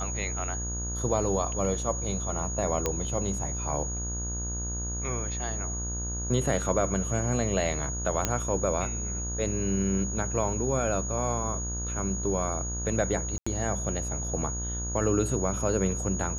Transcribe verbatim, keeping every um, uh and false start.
ฟังเพลงเขานะคือวาโลอะวาโลชอบเพลงเขานะแต่วาโลไม่ชอบนิสัยเขาเออใช่เนาะนิสัยเขาแบบมันค่อนข้างแรงๆอะแต่ว่าถ้าเขาแบบว่าอืมเป็นนักร้องด้วยแล้วก็ทำตัวเป็นแบบอย่างที่ดีให้กับคนในสังคมอะวาโลรู้สึกว่าเขาจะเป็นคนดัง